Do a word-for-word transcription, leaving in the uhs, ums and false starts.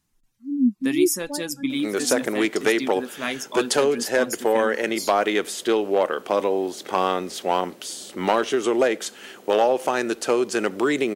The researchers believe in the second week of April, the, the toads head for any body of still water. Puddles, ponds, swamps, marshes, or lakes will all find the toads in a breeding